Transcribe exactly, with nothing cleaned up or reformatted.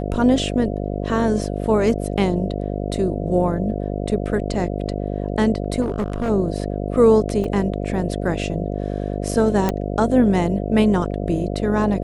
Punishment has for its end to warn, to protect, and to oppose cruelty and transgression, so that other men may not be tyrannical.